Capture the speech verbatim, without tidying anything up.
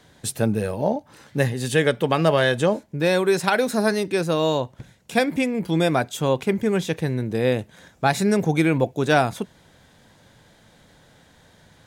텐데요. 네, 이제 저희가 또 만나봐야죠. 네, 우리 사육사사님께서 캠핑 붐에 맞춰 캠핑을 시작했는데 맛있는 고기를 먹고자 소...